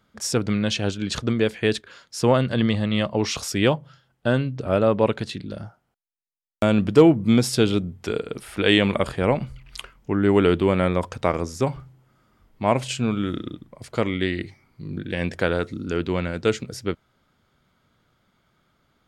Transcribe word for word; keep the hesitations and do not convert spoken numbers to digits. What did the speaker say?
تستافد منها شي حاجه اللي تخدم بها في حياتك سواء المهنيه او الشخصيه. اند على بركه الله نبداو بما استجد في الايام الاخيره واللي هو العدوان على قطاع غزه. ما عرفت شنو الافكار اللي اللي عندك على هذا العدوان هذا، شنو الاسباب؟